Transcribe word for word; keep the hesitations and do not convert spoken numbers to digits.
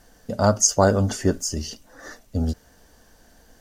A zweiundvierzig im